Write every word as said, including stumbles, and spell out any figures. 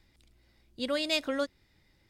이로 인해 근로